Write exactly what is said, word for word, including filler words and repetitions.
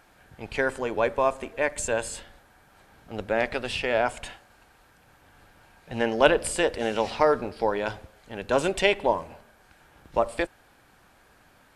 and carefully wipe off the excess on the back of the shaft, and then let it sit and it'll harden for you. And it doesn't take long, about fifty